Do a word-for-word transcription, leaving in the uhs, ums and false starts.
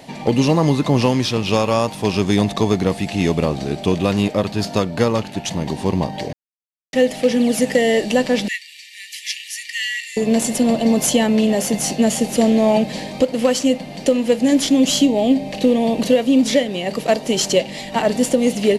Odurzona muzyką Jean-Michel Jarre tworzy wyjątkowe grafiki i obrazy. To dla niej artysta galaktycznego formatu. Michel tworzy muzykę dla każdego. Tworzy muzykę nasyconą emocjami, nasyc, nasyconą właśnie tą wewnętrzną siłą, którą, która w nim drzemie jako w artyście. A artystą jest wielki.